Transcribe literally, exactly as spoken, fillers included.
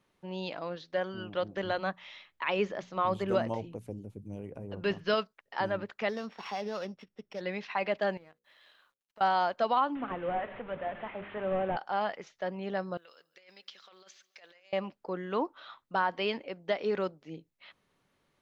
او مش ده م- الرد م- اللي م. انا عايز اسمعه مش ده دلوقتي. الموقف اللي في دماغي، ايوه فاهم. بالظبط، انا م- بتكلم في حاجة وانت بتتكلمي في حاجة تانية. فطبعا مع الوقت بدأت احس اللي هو لا، استني لما اللي قدامك يخلص الكلام كله بعدين ابدأي ردي.